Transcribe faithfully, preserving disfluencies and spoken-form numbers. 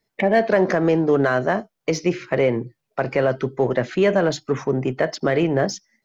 Cada trencament d'onada és diferent perquè la topografia de les profunditats marines